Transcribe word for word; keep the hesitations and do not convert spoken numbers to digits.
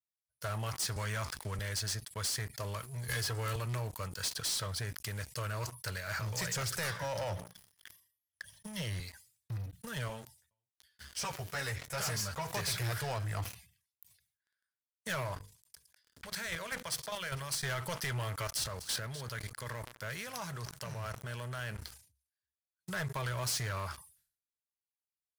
tämä matsi voi jatkuu, niin ei se sit voi siitä olla, ei se voi olla no contest, jos se on siitäkin, että toinen ottelija ihan voi. Sitten se olisi T K O. Niin. Mm. No joo. Sopupeli, tai siis kotikehä tuomio. Joo. Mut hei, olipas paljon asiaa kotimaan katsaukseen, muutakin kuin roppea. Ilahduttavaa, että meillä on näin, näin paljon asiaa